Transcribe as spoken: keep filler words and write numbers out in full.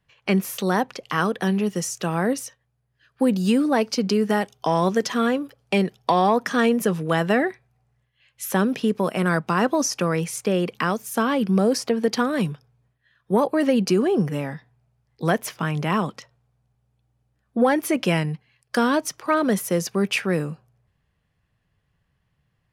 and slept out under the stars? Would you like to do that all the time in all kinds of weather? Some people in our Bible story stayed outside most of the time. What were they doing there? Let's find out. Once again, God's promises were true.